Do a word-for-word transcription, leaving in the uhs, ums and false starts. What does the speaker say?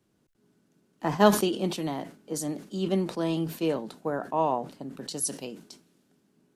A healthy Internet is an even playing field where all can participate.